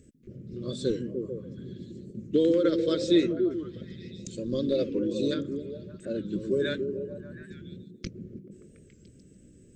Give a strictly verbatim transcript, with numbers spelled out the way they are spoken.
Hace dos horas fue llamando a la policía para que fueran